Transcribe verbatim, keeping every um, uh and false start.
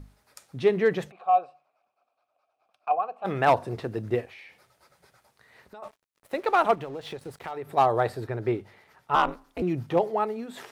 ginger just because I want it to melt into the dish. Now, think about how delicious this cauliflower rice is going to be. Um, and you don't want to use